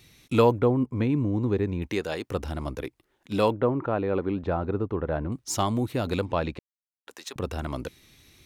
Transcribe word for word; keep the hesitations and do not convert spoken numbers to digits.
Lockdown May മൂന്ന് വരെ നീട്ടിയതായി പ്രധാനമന്ത്രി. ലോക്ഡൗൺ കാലയളവിൽ ജാഗ്രത തുടരാനും സാമൂഹ്യ അകലം പാലിക്കാനും അഭ്യർത്ഥിച്ച് പ്രധാനമന്ത്രി.